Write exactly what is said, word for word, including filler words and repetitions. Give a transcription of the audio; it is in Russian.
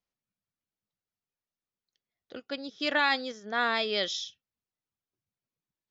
только нихера не знаешь